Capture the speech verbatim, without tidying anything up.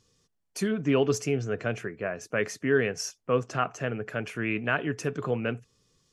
Two of the oldest teams in the country, guys, by experience, both top ten in the country, not your typical Memphis